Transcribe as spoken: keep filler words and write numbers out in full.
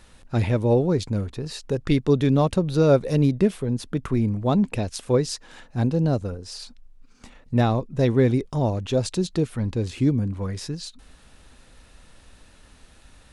I have always noticed that people do not observe any difference between one cat's voice and another's. Now, they really are just as different as human voices.